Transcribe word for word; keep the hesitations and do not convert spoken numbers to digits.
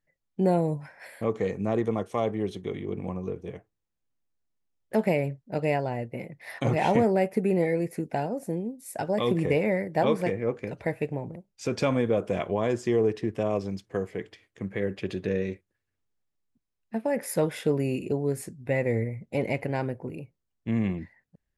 No. Okay, not even like five years ago, you wouldn't want to live there. Okay. Okay, I lied then. Okay, I would Okay. like to be in the early two thousands. I would like to be Okay. there. That was like Okay. a Okay. perfect moment. So tell me about that. Why is the early two thousands perfect compared to today? I feel like socially it was better and economically. Hmm.